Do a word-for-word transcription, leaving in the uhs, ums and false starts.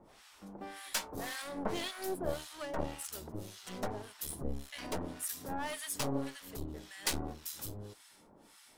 Mountains away, slowly in the Pacific, surprises for the fishermen.